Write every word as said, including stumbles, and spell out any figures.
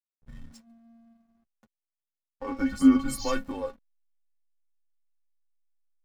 I think that is my thought.